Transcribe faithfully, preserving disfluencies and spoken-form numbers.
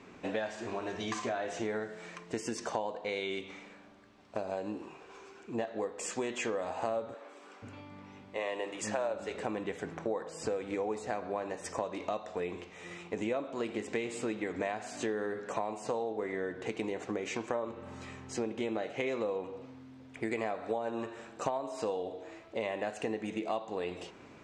Invest in one of these guys here. This is called a uh, network switch or a hub. And in these hubs, they come in different ports. So you always have one that's called the uplink. And the uplink is basically your master console where you're taking the information from. So in a game like Halo, you're going to have one console, and that's going to be the uplink.